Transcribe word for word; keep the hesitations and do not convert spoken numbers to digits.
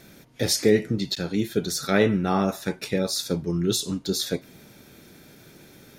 Es gelten die Tarife des Rhein-Nahe-Verkehrsverbundes und des Ver